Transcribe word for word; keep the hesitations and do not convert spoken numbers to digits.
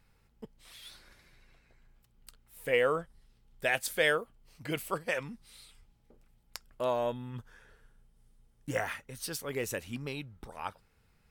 Fair. That's fair. Good for him. Um, yeah, it's just, like I said, he made Brock